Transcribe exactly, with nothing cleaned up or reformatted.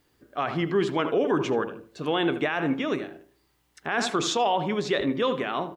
uh, Hebrews went over Jordan to the land of Gad and Gilead. As for Saul, he was yet in Gilgal,